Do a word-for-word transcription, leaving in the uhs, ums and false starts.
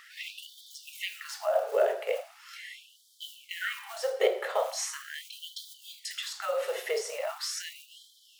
things weren't working. I was a bit concerned to just go for physio, so